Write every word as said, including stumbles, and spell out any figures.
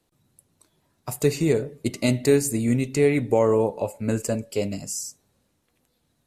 After here it enters the unitary borough of Milton Keynes.